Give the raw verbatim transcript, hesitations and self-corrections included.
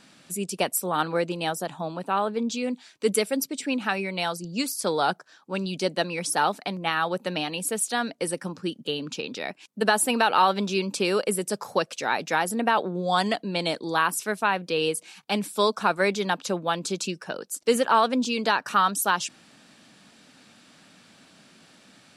Easy to get salon-worthy nails at home with Olive and June. The difference between how your nails used to look when you did them yourself and now with the Mani system is a complete game changer. The best thing about Olive and June too is it's a quick dry. Dries in about one minute, lasts for five days, and full coverage in up to one to two coats. Visit olive and june dot com slash